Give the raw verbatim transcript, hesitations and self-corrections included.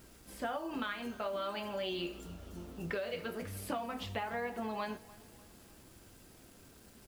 so mind-blowingly good. It was like so much better than the ones